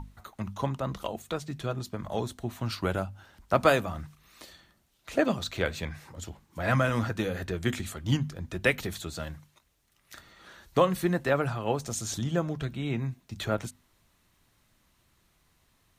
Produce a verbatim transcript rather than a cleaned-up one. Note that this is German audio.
und kommt dann drauf, dass die Turtles beim Ausbruch von Shredder dabei waren. Cleveres Kerlchen. Also meiner Meinung nach hätte er, hätte er wirklich verdient, ein Detective zu sein. Don findet derweil heraus, dass das lila Mutagen die Turtles